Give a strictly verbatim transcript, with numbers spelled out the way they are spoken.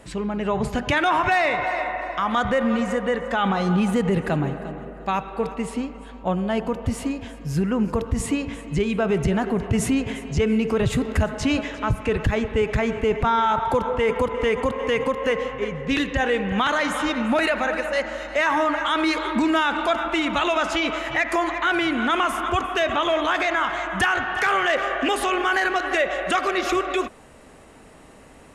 মুসলমানের অবস্থা কেন হবে? আমাদের নিজেদের কামাই, নিজেদের কামাই, পাপ করতেছি, অন্যায় করতেছি, জুলুম করতেছি, যেইভাবে জেনা করতেছি, যেমনি করে সুদ খাচ্ছি, আজকের খাইতে খাইতে পাপ করতে করতে করতে করতে এই দিলটারে মারাইছি, মইরা ফার গেছে। এখন আমি গুনাহ করতেই ভালোবাসি, এখন আমি নামাজ পড়তে ভালো লাগে না, যার কারণে মুসলমানের মধ্যে যখনই সূর্য